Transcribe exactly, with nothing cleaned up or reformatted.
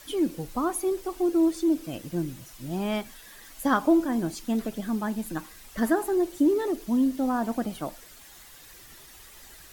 じゅうごパーセント ほどを占めているんですね。さあ、今回の試験的販売ですが、田沢さんが気になるポイントはどこでしょう？